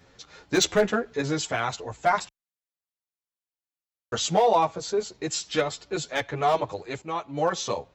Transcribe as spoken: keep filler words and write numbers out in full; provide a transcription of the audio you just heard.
This printer is as fast or faster. For small offices, it's just as economical, if not more so.